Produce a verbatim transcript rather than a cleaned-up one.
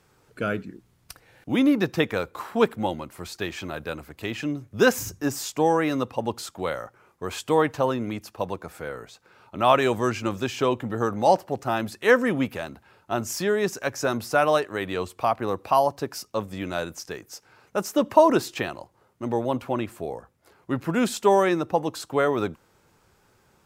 guide you. We need to take a quick moment for station identification. This is Story in the Public Square, where storytelling meets public affairs. An audio version of this show can be heard multiple times every weekend on Sirius X M Satellite Radio's popular Politics of the United States. That's the POTUS channel, number one twenty-four. We produce Story in the Public Square with a